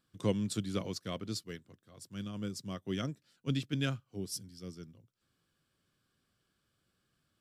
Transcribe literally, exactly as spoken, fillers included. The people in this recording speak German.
Willkommen zu dieser Ausgabe des Wayne Podcasts. Mein Name ist Marco Young und ich bin der Host in dieser Sendung.